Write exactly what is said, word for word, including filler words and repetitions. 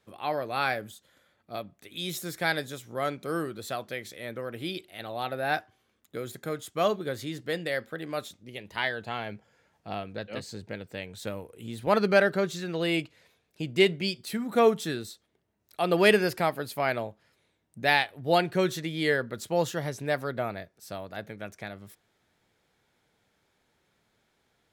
of our lives, uh, the East is kind of just run through the Celtics and or the Heat, and a lot of that goes to Coach Spo because he's been there pretty much the entire time um, that yep. this has been a thing. So he's one of the better coaches in the league. He did beat two coaches on the way to this conference final that won Coach of the Year, but Spoelstra has never done it. So I think that's kind of a